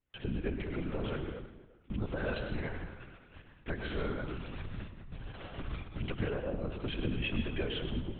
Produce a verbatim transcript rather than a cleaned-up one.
the last year, tak że dopiero w sto siedemdziesiątym pierwszym